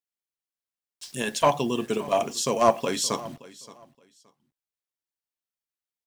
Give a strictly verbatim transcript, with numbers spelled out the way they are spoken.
Yeah, talk a little bit about it. So I'll play something.